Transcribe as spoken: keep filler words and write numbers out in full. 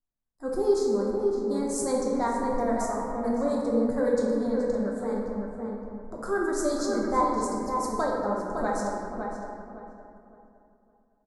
Occasionally, Anne slanted back her parasol and waved an encouraging hand to her friend. But conversation at that distance was quite out of the question.